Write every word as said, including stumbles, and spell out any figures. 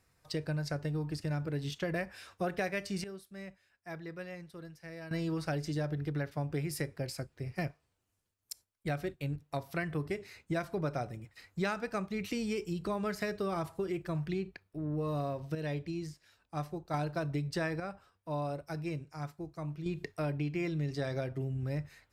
Check करना चाहते हैं कि वो किसके नाम पे रजिस्टर्ड है और क्या क्या चीज़ें उसमें अवेलेबल है, इंश्योरेंस है या नहीं, वो सारी चीज़ें आप इनके प्लेटफॉर्म पे ही चेक कर सकते हैं या फिर इन अपफ्रंट होके ये आपको बता देंगे। यहाँ पे कम्प्लीटली ये ई कॉमर्स है तो आपको एक कंप्लीट वेराइटीज़ आपको कार का दिख जाएगा और अगेन आपको कंप्लीट डिटेल मिल जाएगा रूम में